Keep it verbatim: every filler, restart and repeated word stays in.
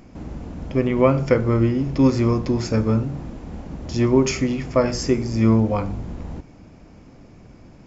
twenty one February two Zero two seven Zero three five six Zero one